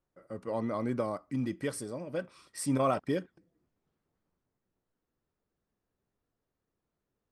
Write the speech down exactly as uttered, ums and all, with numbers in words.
Un peu, on, on est dans une des pires saisons, en fait. Sinon, la pire.